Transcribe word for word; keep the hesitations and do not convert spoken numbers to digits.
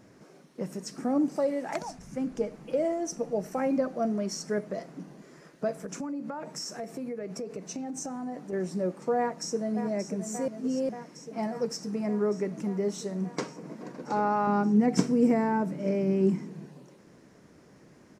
if it's chrome plated. I don't think it is, but we'll find out when we strip it. But for twenty bucks, I figured I'd take a chance on it. There's no cracks in anything I can see, and it looks to be in real good condition. Um, next we have a